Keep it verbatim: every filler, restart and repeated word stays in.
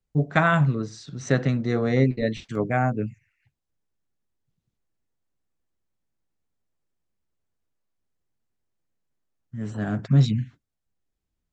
O Carlos, você atendeu ele, é advogado? Exato, imagina.